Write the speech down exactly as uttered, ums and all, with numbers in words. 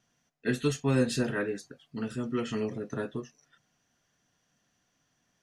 Estos pueden ser realistas, un ejemplo son los retratos.